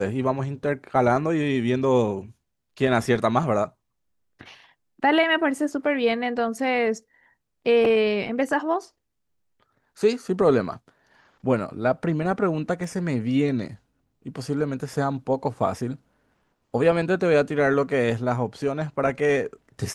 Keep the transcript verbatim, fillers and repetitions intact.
y vamos intercalando y viendo quién acierta más, ¿verdad? Dale, me parece súper bien. Entonces, eh, ¿empezás vos? Sí, sin problema. Bueno, la primera pregunta que se me viene, y posiblemente sea un poco fácil, obviamente te voy a tirar lo que es las opciones para que te